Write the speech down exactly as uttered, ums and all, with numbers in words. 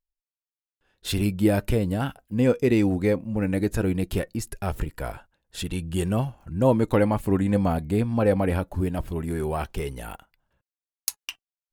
Ciringi ya Kenya nĩyo ĩrĩ uge mũnene gĩtarũ-inĩ kĩa East Africa. Ciringi ĩno no mĩkore mabũrũri-inĩ mangĩ marĩa marĩ hakuhĩ na bũrũri ũyũ wa Kenya.